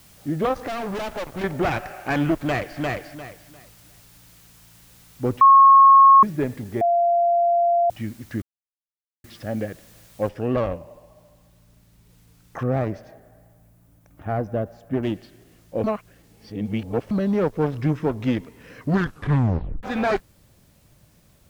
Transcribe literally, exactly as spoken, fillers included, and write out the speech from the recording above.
You just can't wear complete black and look nice, nice, nice, nice. But you use them to get to, to a standard of love. Christ has that spirit of sin. We, many of us do forgive. We can.